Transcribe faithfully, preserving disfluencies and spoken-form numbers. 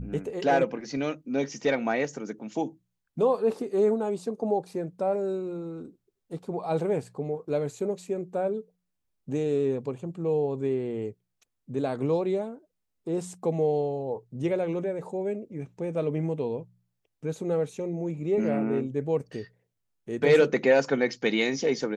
Este, claro, eh, porque si no, no existieran maestros de Kung Fu. No, es que es una visión como occidental, es como al revés, como la versión occidental de, por ejemplo, de, de la gloria, es como llega la gloria de joven y después da lo mismo todo, pero es una versión muy griega mm. del deporte. Entonces, pero te quedas con la experiencia y sobre